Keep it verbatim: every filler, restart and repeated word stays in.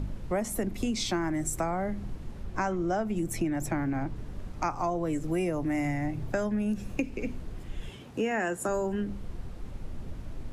Rest in peace, shining star. I love you, Tina Turner. I always will, man. Feel me? Yeah, so